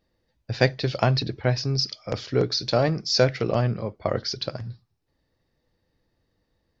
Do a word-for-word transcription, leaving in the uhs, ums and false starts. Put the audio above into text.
Effective antidepressants are fluoxetine, sertraline, or paroxetine.